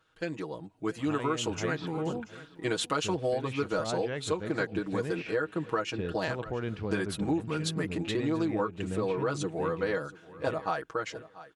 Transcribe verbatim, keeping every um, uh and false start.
pendulum with universal joint movement in a special hold of the vessel so connected with an air compression plant that its movements may continually work to fill a reservoir of air at a high pressure.